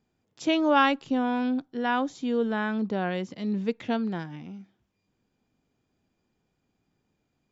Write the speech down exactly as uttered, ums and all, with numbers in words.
Cheng Wai Keung, Lau Siew Lang Doris and Vikram Nair.